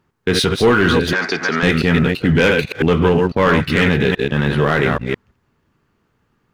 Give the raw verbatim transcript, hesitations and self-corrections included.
His supporters attempted to make him the Quebec Liberal Party candidate in his riding.